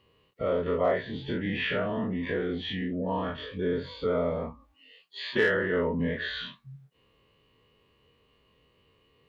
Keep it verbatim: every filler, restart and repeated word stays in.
uh, devices to be shown because you want this uh, stereo mix.